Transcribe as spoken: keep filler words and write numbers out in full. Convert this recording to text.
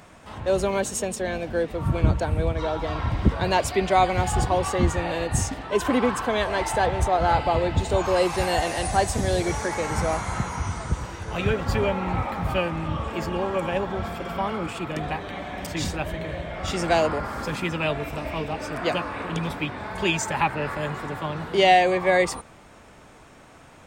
There was almost a sense around the group of we're not done, we want to go again. And that's been driving us this whole season. And it's it's pretty big to come out and make statements like that, but we've just all believed in it and, and played some really good cricket as well. Are you able to um, confirm, is Laura available for the final, or is she going back to South Africa? She's available. So she's available for that. Oh, that's a, yep. that, and you must be pleased to have her for, for the final. Yeah, we're very